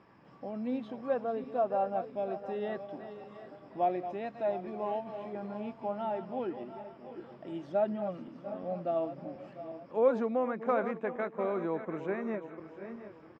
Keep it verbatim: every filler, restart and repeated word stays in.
Nisu gledali tada na kvalitetu. Kvaliteta je bilo uopće Ameriko najbolji. I za njom onda odlučio. Ovdje u mome kao vidite kako je ovdje okruženje.